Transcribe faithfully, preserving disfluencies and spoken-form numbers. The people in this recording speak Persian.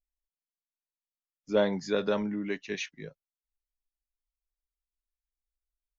زنگ زدم لوله کش بیاد